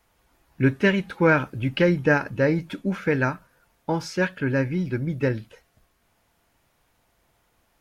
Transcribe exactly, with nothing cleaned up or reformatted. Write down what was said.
Le territoire du caïdat d'Aït Oufella encercle la ville de Midelt.